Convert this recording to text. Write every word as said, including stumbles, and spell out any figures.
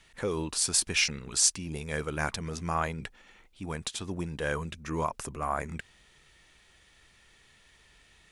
Cold suspicion was stealing over Latimer's mind. He went to the window and drew up the blind.